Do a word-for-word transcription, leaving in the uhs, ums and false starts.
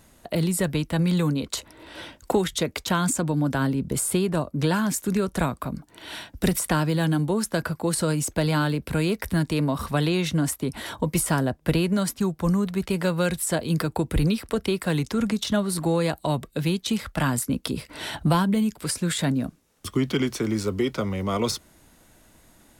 Elizabeta Milunič. Košček časa bomo dali besedo, glas tudi otrokom. Predstavila nam bosta, kako so izpeljali projekt na temo hvaležnosti, opisala prednosti v ponudbi tega vrtca in kako pri njih poteka liturgična vzgoja ob večjih praznikih. Vabljeni k poslušanju. Vzgojiteljica Elizabeta me je malo